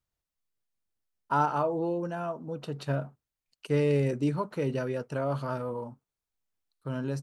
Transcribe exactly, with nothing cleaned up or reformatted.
Ah, ah, hubo una muchacha que dijo que ella había trabajado con el